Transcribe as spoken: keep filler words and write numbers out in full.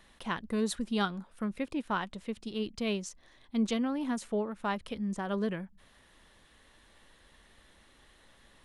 Cat goes with young from fifty-five to fifty-eight days and generally has four or five kittens at a litter.